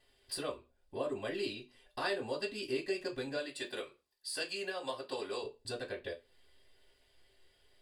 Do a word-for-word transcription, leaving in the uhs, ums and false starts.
సంవత్సరం వారు మళ్ళీ ఆయన మొదటి ఏకైక బెంగాలీ చిత్రం సగీనా మహతోలో జతకట్టారు.